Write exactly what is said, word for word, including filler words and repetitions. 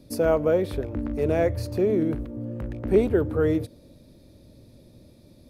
Salvation. In Acts two, Peter preached